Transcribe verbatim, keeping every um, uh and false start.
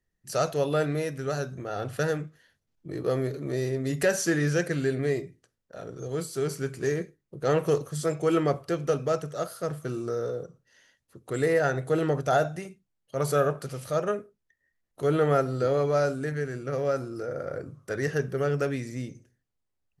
ساعات والله الميت الواحد ما فاهم، بيبقى مي- مي- بيكسل يذاكر للميت. يعني ده بص وصلت ليه، وكمان خصوصا كل ما بتفضل بقى تتأخر في ال- في الكلية، يعني كل ما بتعدي خلاص قربت تتخرج، كل ما اللي هو بقى الليفل اللي هو ال- التريح الدماغ ده بيزيد.